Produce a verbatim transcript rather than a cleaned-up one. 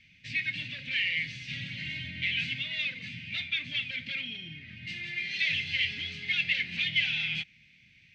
siete punto tres, el animador number one del Perú, el que nunca te falla.